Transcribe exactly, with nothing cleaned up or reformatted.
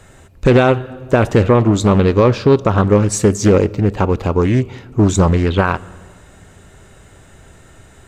پدر در تهران روزنامه‌نگار شد و همراه سید ضیاءالدین طباطبایی روزنامه رعد